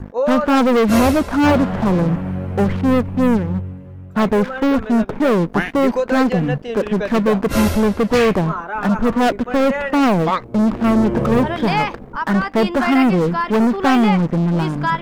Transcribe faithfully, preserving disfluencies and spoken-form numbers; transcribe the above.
Her father was never tired of telling, or she of hearing, how they fought and killed the fierce dragon that had troubled the people of the border, and put out the first fires in time with the great drought, and fed the hungry when the famine was in the land.